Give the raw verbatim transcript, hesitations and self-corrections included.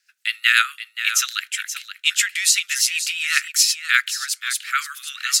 And now, and now it's electric. It's electric. Introducing the Z D X, Acura's most powerful S